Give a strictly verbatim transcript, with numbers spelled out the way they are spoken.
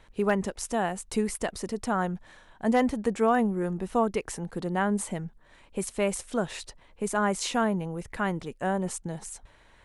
He went upstairs, two steps at a time, and entered the drawing-room before Dixon could announce him, his face flushed, his eyes shining with kindly earnestness.